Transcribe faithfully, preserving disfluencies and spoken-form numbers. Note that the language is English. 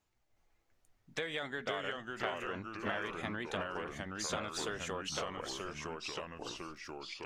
Their younger daughter, Their younger Catherine, daughter, married Henry Duckworth, Henry son of Sir George Duckworth.